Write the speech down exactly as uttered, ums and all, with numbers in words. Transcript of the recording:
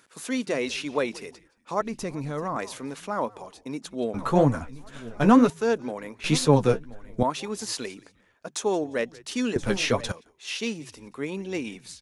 For three days she waited, hardly taking her eyes from the flower pot in its warm corner. And on the third morning she saw that, while she was asleep, a tall red tulip had shot up, sheathed in green leaves.